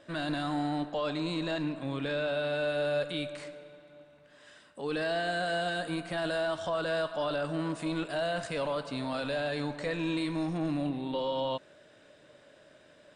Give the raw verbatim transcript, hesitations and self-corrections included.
ثمنا قليلا أولئك أولئك لا خلاق لهم في الآخرة ولا يكلمهم الله